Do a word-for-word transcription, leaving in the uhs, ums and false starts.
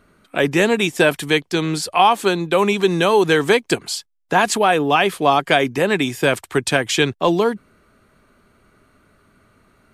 Identity theft victims often don't even know they're victims. That's why LifeLock Identity Theft Protection alert